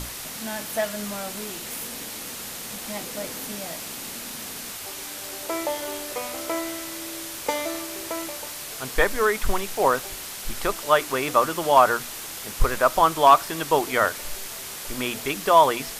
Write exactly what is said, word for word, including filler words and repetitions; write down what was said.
If not seven more weeks. You can't quite see it. On February twenty-fourth, he took Lightwave out of the water and put it up on blocks in the boatyard. He made big dollies